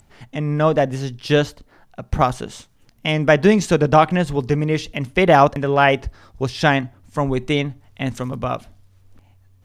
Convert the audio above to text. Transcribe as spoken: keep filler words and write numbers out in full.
and know that this is just a process. And by doing so, the darkness will diminish and fade out, and the light will shine from within and from above.